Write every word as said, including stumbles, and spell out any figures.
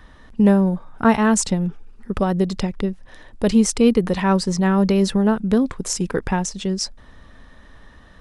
"No, I asked him," replied the detective, "but he stated that houses nowadays were not built with secret passages."